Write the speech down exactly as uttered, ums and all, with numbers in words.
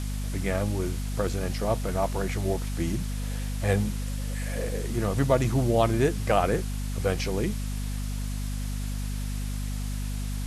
began with President Trump and Operation Warp Speed. And, uh, you know, everybody who wanted it got it eventually.